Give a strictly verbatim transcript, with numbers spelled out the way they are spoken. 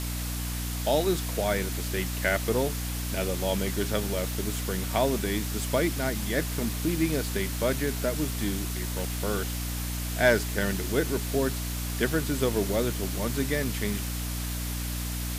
All is quiet at the state capitol, now that lawmakers have left for the spring holidays, despite not yet completing a state budget that was due April first. As Karen DeWitt reports, differences over whether to once again change